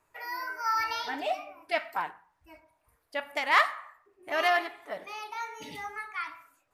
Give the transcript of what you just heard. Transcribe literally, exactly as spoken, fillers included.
అని చెప్పాలి. చెప్తారా? ఎవరెవరు చెప్తారు?